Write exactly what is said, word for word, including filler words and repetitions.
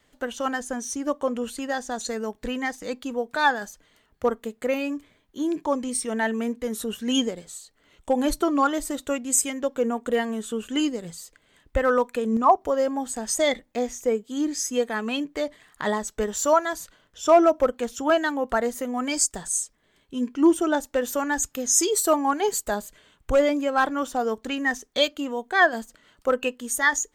personas han sido conducidas hacia doctrinas equivocadas porque creen incondicionalmente en sus líderes. Con esto no les estoy diciendo que no crean en sus líderes, pero lo que no podemos hacer es seguir ciegamente a las personas solo porque suenan o parecen honestas. Incluso las personas que sí son honestas pueden llevarnos a doctrinas equivocadas porque quizás